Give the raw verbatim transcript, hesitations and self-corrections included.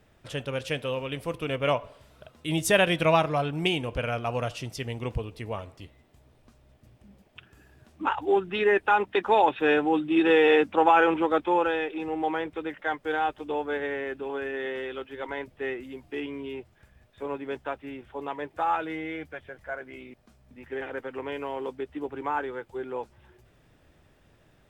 al cento per cento dopo l'infortunio, però iniziare a ritrovarlo almeno per lavorarci insieme in gruppo tutti quanti. Ma vuol dire tante cose, vuol dire trovare un giocatore in un momento del campionato dove, dove logicamente gli impegni sono diventati fondamentali per cercare di, di creare perlomeno l'obiettivo primario, che è quello